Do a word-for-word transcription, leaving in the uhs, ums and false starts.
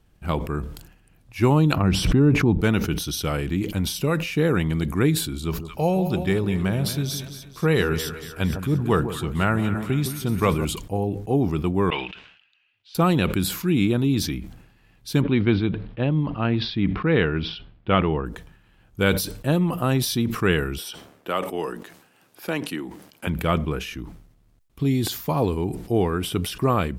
helper, join our Spiritual Benefit Society and start sharing in the graces of all the daily masses, prayers, and good works of Marian priests and brothers all over the world. Sign up is free and easy. Simply visit m i c prayers dot org. That's m i c prayers dot org. Thank you, and God bless you. Please follow or subscribe.